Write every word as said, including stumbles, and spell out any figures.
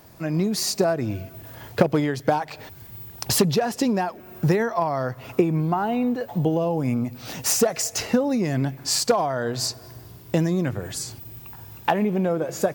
A new study a couple years back suggesting that there are a mind-blowing sextillion stars in the universe. I didn't even know that sex